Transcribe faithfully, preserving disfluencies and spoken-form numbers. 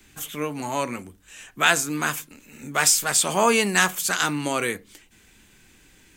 رو مهار نمود و از مف... وسوسه های نفس اماره